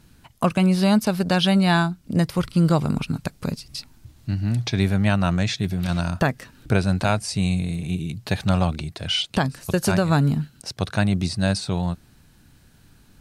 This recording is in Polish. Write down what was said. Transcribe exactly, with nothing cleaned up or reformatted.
organizująca wydarzenia networkingowe, można tak powiedzieć. Mhm, czyli wymiana myśli, wymiana tak. prezentacji i technologii też. Tak, spotkanie, zdecydowanie. Spotkanie biznesu.